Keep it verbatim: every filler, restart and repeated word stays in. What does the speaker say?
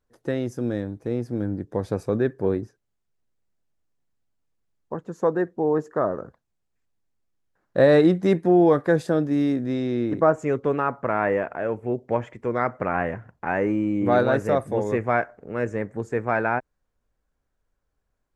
Tem isso mesmo, tem isso mesmo, de postar só depois. Posta só depois, cara. É, e tipo, a questão de, Tipo de... assim, eu tô na praia, aí eu vou, posto que tô na praia. Aí, Vai um lá e só exemplo, você afoga. vai, um exemplo, você vai lá